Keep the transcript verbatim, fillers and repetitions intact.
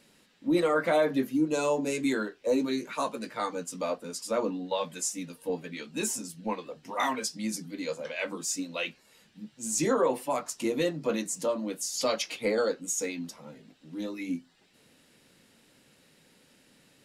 Ween Archived, if you know maybe, or anybody, hop in the comments about this, because I would love to see the full video. This is one of the brownest music videos I've ever seen. Like, zero fucks given, but it's done with such care at the same time. Really